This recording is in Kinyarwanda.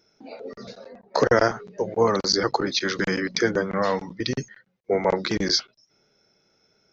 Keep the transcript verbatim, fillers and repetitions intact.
gukora ubworozi hakurikijwe ibiteganywa biri mu mabwiriza